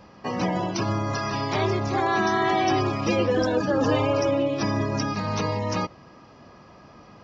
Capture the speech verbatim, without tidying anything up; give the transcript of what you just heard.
and time giggles away.